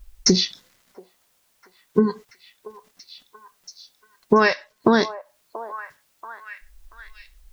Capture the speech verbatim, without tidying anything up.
Mm. Ouais, ouais.